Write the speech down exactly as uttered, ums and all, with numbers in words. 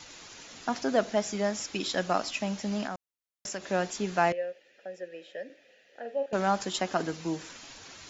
After the President's speech about strengthening our security via conservation, I walked around to check out the booth.